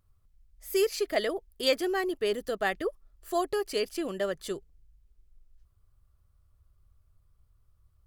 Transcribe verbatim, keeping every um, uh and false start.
శీర్షికలో యజమాని పేరుతో బాటు ఫోటో చేర్చి ఉండవచ్చు.